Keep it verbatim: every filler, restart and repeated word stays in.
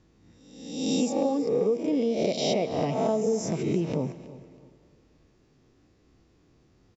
His bones routinely get shed by thousands of people.